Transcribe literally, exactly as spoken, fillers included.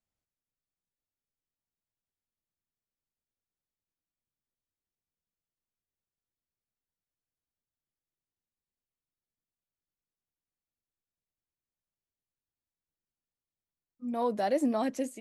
No, that is not just